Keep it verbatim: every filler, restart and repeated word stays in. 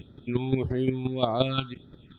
نوح وعاد